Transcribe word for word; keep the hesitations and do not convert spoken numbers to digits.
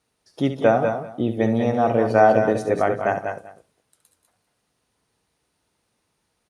mesquita i venien a resar des de Bagdad.